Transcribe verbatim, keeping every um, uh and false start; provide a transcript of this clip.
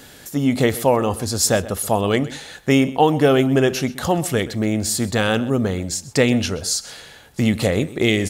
The U K Foreign Office has said the following: the ongoing military conflict means Sudan remains dangerous. The U K is